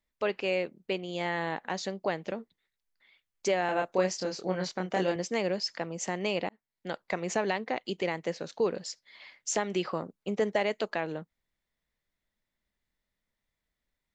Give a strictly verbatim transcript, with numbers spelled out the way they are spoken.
porque venía a su encuentro. Llevaba puestos unos pantalones negros, camisa negra, no, camisa blanca y tirantes oscuros. Sam dijo, intentaré tocarlo.